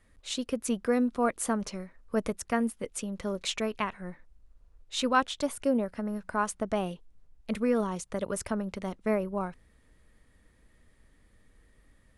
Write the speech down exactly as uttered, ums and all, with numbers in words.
She could see grim Fort Sumter, with its guns that seemed to look straight at her. She watched a schooner coming across the bay, and realized that it was coming to that very wharf.